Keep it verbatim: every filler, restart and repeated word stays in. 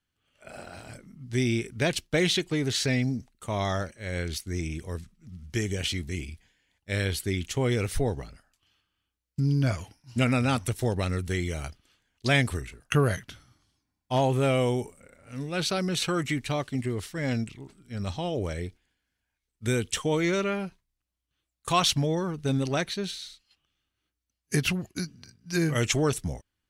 Uh, the that's basically the same car as the, or big S U V, as the Toyota four runner. No. No, no, not the four runner, the uh, Land Cruiser. Correct. Although, unless I misheard you talking to a friend in the hallway, the Toyota costs more than the Lexus? It's, the, or it's worth more?